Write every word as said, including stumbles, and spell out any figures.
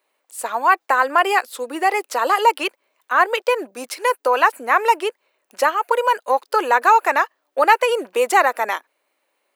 ᱥᱟᱶᱟᱨ ᱛᱟᱞᱢᱟ ᱨᱮᱭᱟᱜ ᱥᱩᱵᱤᱫᱷᱟ ᱨᱮ ᱪᱟᱞᱟᱜ ᱞᱟᱹᱜᱤᱫ ᱟᱨ ᱢᱤᱫᱴᱟᱝ ᱵᱤᱪᱷᱱᱟᱹ ᱛᱚᱞᱟᱥ ᱧᱟᱢ ᱞᱟᱹᱜᱤᱫ ᱡᱟᱦᱟᱸ ᱯᱚᱨᱤᱢᱟᱱ ᱚᱠᱛᱚ ᱞᱟᱜᱟᱣ ᱟᱠᱟᱱᱟ ᱚᱱᱟᱛᱮ ᱤᱧ ᱵᱮᱡᱟᱨ ᱟᱠᱟᱱᱟ ᱾